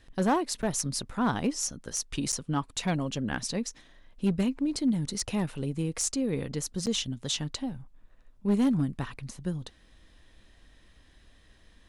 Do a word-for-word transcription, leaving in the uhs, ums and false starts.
As I expressed some surprise at this piece of nocturnal gymnastics, he begged me to notice carefully the exterior disposition of the chateau. We then went back into the building.